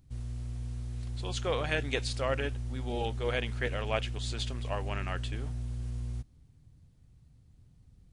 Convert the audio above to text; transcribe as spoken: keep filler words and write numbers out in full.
So let's go ahead and get started. We will go ahead and create our logical systems R one and R two.